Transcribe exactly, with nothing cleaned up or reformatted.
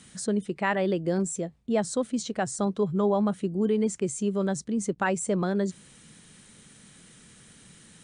Personificar a elegância e a sofisticação tornou-a uma figura inesquecível nas principais semanas.